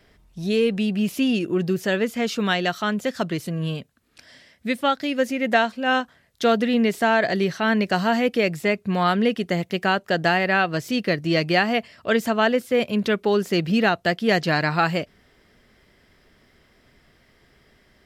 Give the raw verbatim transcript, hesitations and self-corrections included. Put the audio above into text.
ये BBC Urdu service है। शुमाइला खान से खबरें सुनिए। वफाकी वज़ीर दाखिला चौधरी निसार अली खान ने कहा है कि एग्जैक्ट मामले की तहकीकात का दायरा वसी कर दिया गया है और इस हवाले से इंटरपोल से भी राब्ता किया जा रहा है।